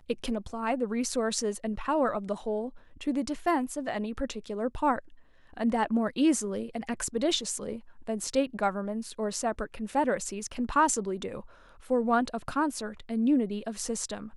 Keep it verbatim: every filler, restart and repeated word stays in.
It can apply the resources and power of the whole to the defense of any particular part, and that more easily and expeditiously than state governments or separate confederacies can possibly do, for want of concert and unity of system.